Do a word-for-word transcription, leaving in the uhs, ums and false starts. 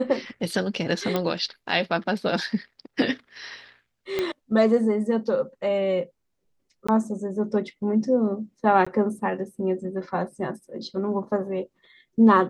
Essa eu não quero, essa eu não gosto. Aí vai passando. Mas às vezes eu tô. é, Nossa, às vezes eu tô, tipo, muito, sei lá, cansada, assim. Às vezes eu falo assim, nossa, hoje eu não vou fazer nada.